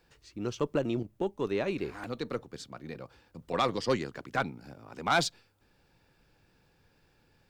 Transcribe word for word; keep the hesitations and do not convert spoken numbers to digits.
si no sopla ni un poco de aire. Ah, no te preocupes, marinero. Por algo soy el capitán. Además...